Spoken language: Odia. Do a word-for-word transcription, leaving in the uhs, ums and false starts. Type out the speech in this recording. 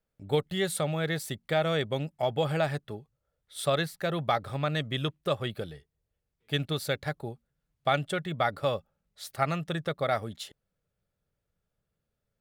ଗୋଟିଏ ସମୟରେ ଶିକାର ଏବଂ ଅବହେଳା ହେତୁ ସରିସ୍କାରୁ ବାଘମାନେ ବିଲୁପ୍ତ ହୋଇଗଲେ, କିନ୍ତୁ ସେଠାକୁ ପାଞ୍ଚଟି ବାଘ ସ୍ଥାନାନ୍ତରିତ କରାହୋଇଛି ।